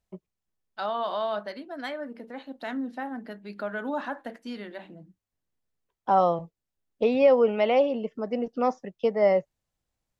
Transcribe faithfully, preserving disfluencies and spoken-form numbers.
اه اه تقريبا ايوه، دي كانت رحله بتعمل فعلا، كانت بيكرروها حتى كتير الرحله دي. اه، هي والملاهي اللي في مدينة نصر كده،